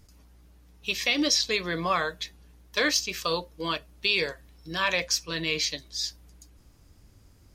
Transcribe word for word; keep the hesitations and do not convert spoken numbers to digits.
He famously remarked, "Thirsty folk want beer, not explanations".